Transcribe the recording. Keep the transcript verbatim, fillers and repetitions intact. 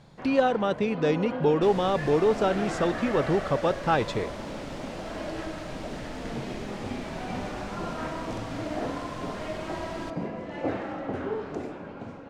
ટીઆરમાંથી દૈનિક બોડોમાં બોડોસાની સૌથી વધુ ખપત થાય છે.